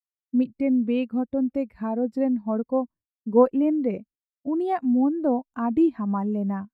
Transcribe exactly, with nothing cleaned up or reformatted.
ᱢᱤᱫᱴᱮᱱ ᱵᱮᱼᱜᱷᱚᱴᱚᱱ ᱛᱮ ᱜᱷᱟᱨᱚᱸᱡᱽ ᱨᱮᱱ ᱦᱚᱲ ᱠᱚ ᱜᱚᱡ ᱞᱮᱱ ᱨᱮ ᱩᱱᱤᱭᱟᱜ ᱢᱚᱱ ᱫᱚ ᱟᱹᱰᱤ ᱦᱟᱢᱟᱞ ᱞᱮᱱᱟ ᱾